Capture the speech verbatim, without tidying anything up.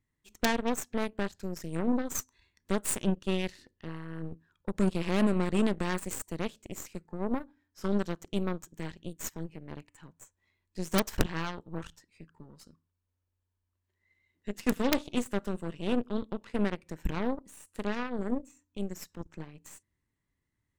Zichtbaar was blijkbaar toen ze jong was, dat ze een keer uh, op een geheime marinebasis terecht is gekomen, zonder dat iemand daar iets van gemerkt had. Dus dat verhaal wordt gekozen. Het gevolg is dat een voorheen onopgemerkte vrouw stralend in de spotlight